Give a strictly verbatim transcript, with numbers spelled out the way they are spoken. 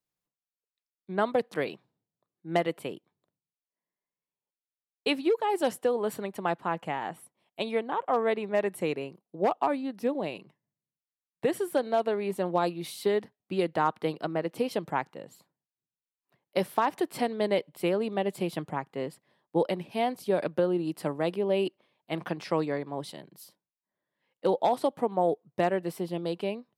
Number three, meditate. If you guys are still listening to my podcast and you're not already meditating, what are you doing? This is another reason why you should be adopting a meditation practice. A five to ten minute daily meditation practice will enhance your ability to regulate and control your emotions. It will also promote better decision making